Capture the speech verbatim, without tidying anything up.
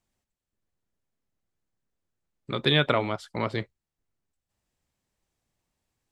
No tenía traumas, como así.